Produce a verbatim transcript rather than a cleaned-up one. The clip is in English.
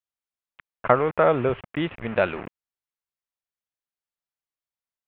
Carlota loves Beef Vindaloo.